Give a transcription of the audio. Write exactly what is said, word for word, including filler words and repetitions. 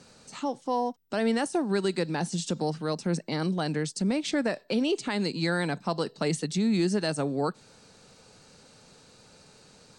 It's helpful. But I mean, that's a really good message to both realtors and lenders to make sure that anytime that you're in a public place that you use it as a work